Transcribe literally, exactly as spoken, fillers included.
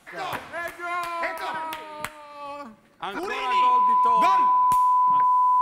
No! Ecco! Ancora gol di Toni!